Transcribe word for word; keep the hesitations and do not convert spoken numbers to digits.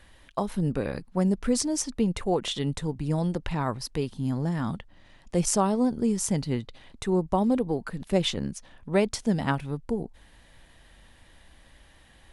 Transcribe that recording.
Offenburg, when the prisoners had been tortured until beyond the power of speaking aloud, they silently assented to abominable confessions read to them out of a book.